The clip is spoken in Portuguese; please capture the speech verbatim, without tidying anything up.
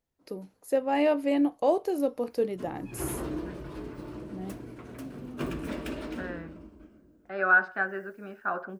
Você vai havendo outras oportunidades, né? É. É, eu acho que às vezes o que me falta um